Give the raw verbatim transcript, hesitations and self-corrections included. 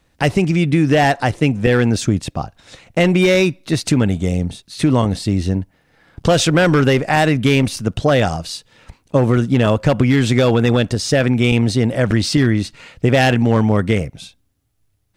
I think if you do that, I think they're in the sweet spot. N B A, just too many games. It's too long a season. Plus, remember, they've added games to the playoffs. Over, you know, a couple years ago when they went to seven games in every series, they've added more and more games.